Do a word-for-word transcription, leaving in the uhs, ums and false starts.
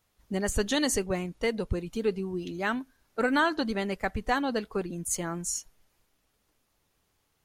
Nella stagione seguente, dopo il ritiro di William, Ronaldo divenne capitano del Corinthians.